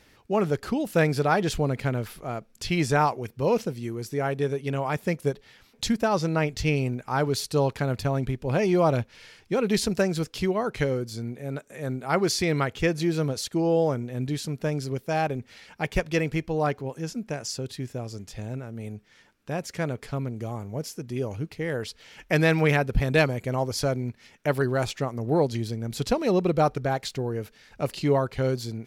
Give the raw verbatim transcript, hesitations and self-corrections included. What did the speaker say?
One of the cool things that I just want to kind of uh, tease out with both of you is the idea that, you know, I think that two thousand nineteen, I was still kind of telling people, hey, you ought to, you ought to do some things with Q R codes. And, and, and I was seeing my kids use them at school and, and do some things with that. And I kept getting people like, well, isn't that so two thousand ten? I mean, that's kind of come and gone. What's the deal? Who cares? And then we had the pandemic and all of a sudden every restaurant in the world's using them. So tell me a little bit about the backstory of, of Q R codes and,